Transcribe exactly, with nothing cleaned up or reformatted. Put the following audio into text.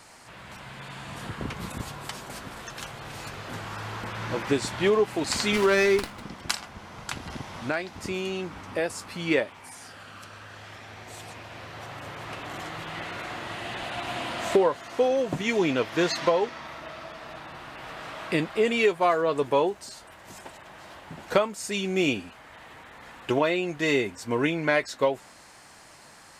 of this beautiful Sea Ray nineteen S P X. For a full viewing of this boat and any of our other boats, come see me, Dwayne Diggs, Marine Max Golf